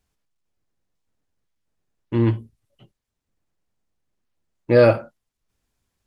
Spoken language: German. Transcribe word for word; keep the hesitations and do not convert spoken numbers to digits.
Hm. Ja.